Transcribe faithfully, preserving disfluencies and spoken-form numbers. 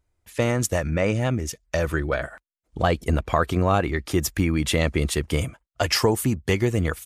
fans that mayhem is everywhere. Like in the parking lot at your kid's Pee Wee Championship game. A trophy bigger than your